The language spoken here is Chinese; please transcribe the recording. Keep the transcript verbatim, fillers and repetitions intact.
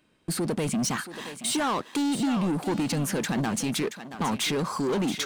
苏的背景下，需要低利率货币政策传导机制保持合理